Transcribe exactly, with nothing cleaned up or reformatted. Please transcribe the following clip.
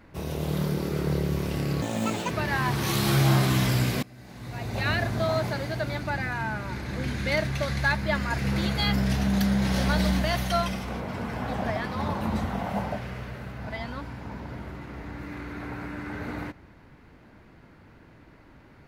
Para Gallardo, saludos también para Humberto Tapia Martínez. Te mando un beso. No, para allá no. Para allá no.